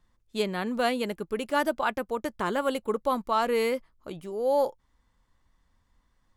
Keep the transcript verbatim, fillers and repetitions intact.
என் நண்பன் எனக்கு பிடிக்காத பாட்ட போட்டு தலவலி குடுப்பான் பாரு, ஐயோ.